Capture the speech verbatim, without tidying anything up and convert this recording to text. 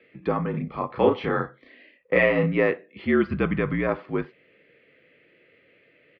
dominating pop culture. And yet, here's the W W F with